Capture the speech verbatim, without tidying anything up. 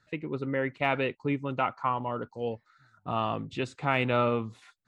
I think it was a Mary Cabot, Cleveland dot com article, um, just kind of